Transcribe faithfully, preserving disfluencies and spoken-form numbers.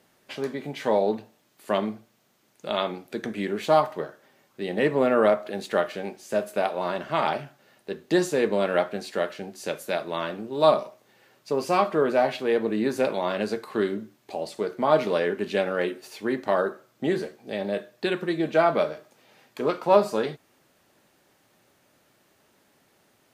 actually be controlled from um, the computer software. The enable interrupt instruction sets that line high. The disable interrupt instruction sets that line low. So the software is actually able to use that line as a crude pulse width modulator to generate three-part music, and it did a pretty good job of it. If you look closely,